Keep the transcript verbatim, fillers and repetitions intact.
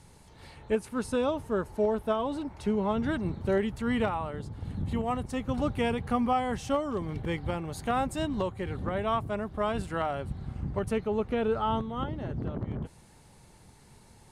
It's for sale for four thousand two hundred thirty-three dollars. If you want to take a look at it, come by our showroom in Big Bend, Wisconsin, located right off Enterprise Drive, or take a look at it online at w w w